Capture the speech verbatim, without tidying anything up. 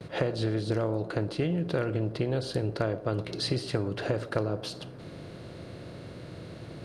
Had the withdrawal continued, Argentina's entire banking system would have collapsed.